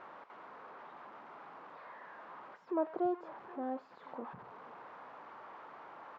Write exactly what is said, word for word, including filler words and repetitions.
смотреть настьку.